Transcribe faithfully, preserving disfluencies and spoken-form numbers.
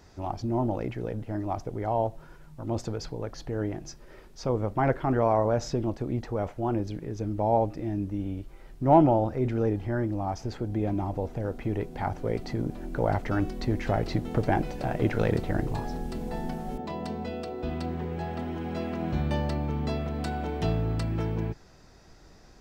loss, normal age-related hearing loss that we all, or most of us, will experience. So if a mitochondrial R O S signal to E two F one is, is involved in the normal age-related hearing loss, this would be a novel therapeutic pathway to go after and to try to prevent uh, age-related hearing loss.